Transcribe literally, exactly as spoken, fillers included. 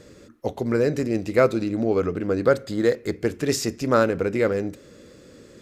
Ho completamente dimenticato di rimuoverlo prima di partire e per tre settimane praticamente